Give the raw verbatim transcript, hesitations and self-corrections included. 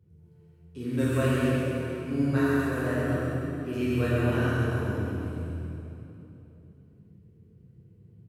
Il me voyait, mon marteau à la main et les doigts noirs devant mon œil.